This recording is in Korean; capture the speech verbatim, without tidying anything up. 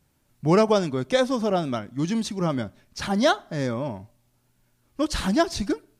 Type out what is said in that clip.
뭐라고 하는 거예요? 깨서서라는 말 요즘식으로 하면 자냐? 예요. 너 자냐 지금?